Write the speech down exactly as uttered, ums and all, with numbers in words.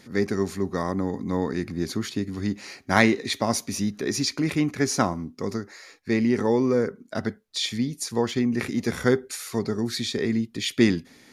weder auf Lugano noch irgendwie sonst irgendwo hin. Nein, Spass beiseite. Es ist gleich interessant, oder? Welche Rolle eben die Schweiz wahrscheinlich in den Köpfen der russischen Elite spielt.